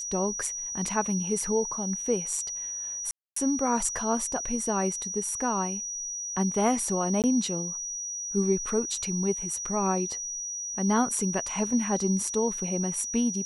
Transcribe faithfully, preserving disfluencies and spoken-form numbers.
dogs, and having his hawk on fist, Sunbrass cast up his eyes to the sky, and there saw an angel, who reproached him with his pride, announcing that heaven had in store for him a speedy